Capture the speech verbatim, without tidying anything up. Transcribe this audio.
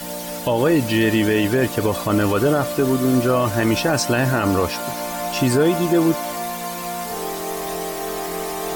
آقای جری ویور که با خانواده رفته بود اونجا همیشه اسلحه همراهش بود. چیزایی دیده بود